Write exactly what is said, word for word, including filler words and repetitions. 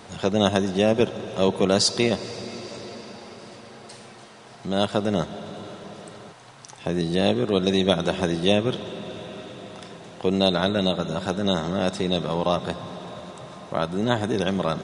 أخذنا حديث جابر أو كل أسقية؟ ما أخذنا حديث جابر، والذي بعد حديث جابر قلنا لعلنا قد أخذناه، ما أتينا بأوراقه، وعدنا حديث عمران.